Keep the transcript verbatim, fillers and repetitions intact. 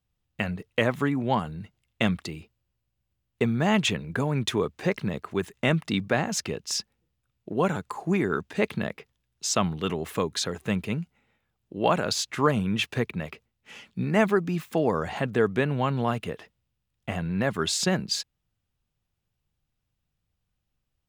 and every one empty. Imagine going to a picnic with empty baskets. What a queer picnic, some little folks are thinking. What a strange picnic. Never before had there been one like it, and never since